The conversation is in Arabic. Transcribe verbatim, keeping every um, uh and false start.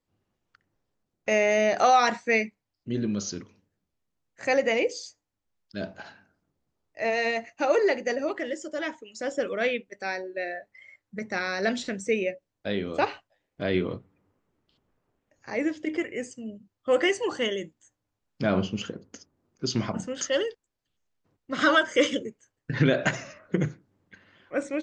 اه آه، عارفاه. مين اللي ممثله؟ خالد عيش. لا. أه هقول لك، ده اللي هو كان لسه طالع في مسلسل قريب بتاع ال... بتاع لام شمسية. ايوه. صح. ايوه. عايزة افتكر اسمه. هو كان اسمه خالد. لا، مش مش خالد. اسمه ما محمد. اسموش خالد. محمد خالد. لا. ما اسموش